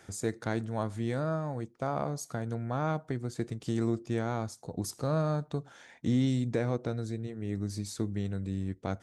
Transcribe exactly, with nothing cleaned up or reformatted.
Você cai de um avião e tal, cai no mapa e você tem que lutear as co- os cantos e ir derrotando os inimigos e subindo de